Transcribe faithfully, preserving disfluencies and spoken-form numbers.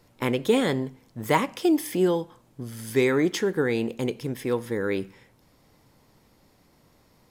And again, that can feel very triggering and it can feel very